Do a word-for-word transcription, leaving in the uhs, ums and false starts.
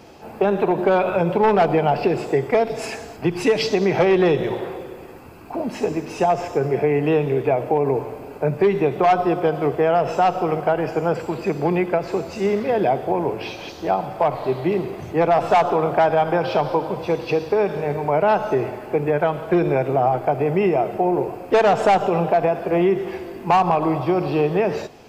Pentru că într-una din aceste cărți lipsește Mihaileniu. Cum să lipsească Mihaileniu de acolo? Întâi de toate, pentru că era satul în care se născuse bunica soției mele acolo, știam foarte bine. Era satul în care am mers și am făcut cercetări nenumărate când eram tânăr la Academie acolo. Era satul în care a trăit mama lui George Enescu.